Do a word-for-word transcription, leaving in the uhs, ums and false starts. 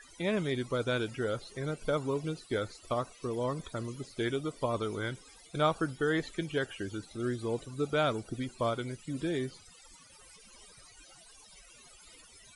Animated by that address, Anna Pavlovna's guests talked for a long time of the state of the fatherland, and offered various conjectures as to the result of the battle to be fought in a few days.